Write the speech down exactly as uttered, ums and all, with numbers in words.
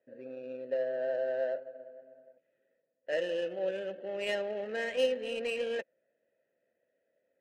الملك يومئذ